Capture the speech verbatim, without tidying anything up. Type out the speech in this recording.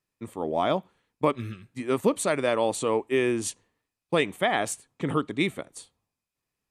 for a while. But mm-hmm. the flip side of that also is playing fast can hurt the defense.